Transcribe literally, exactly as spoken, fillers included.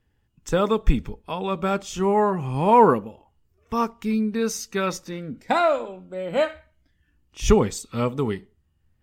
Tell the people all about your horrible, fucking disgusting, cold beer choice of the week.